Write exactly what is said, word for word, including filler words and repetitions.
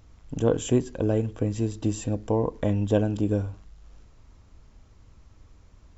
George Street Alliance Francaise De Singapour and Jalan Tiga